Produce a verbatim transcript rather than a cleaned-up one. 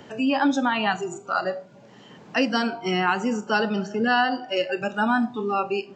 أم جماعية عزيز الطالب. أيضا عزيز الطالب من خلال البرلمان الطلابي